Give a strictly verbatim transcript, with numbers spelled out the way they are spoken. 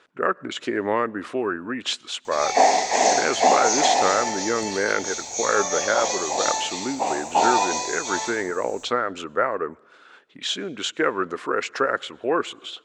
Darkness came on before he reached the spot, and as by this time the young man had acquired the habit of absolutely observing everything at all times about him, he soon discovered the fresh tracks of horses.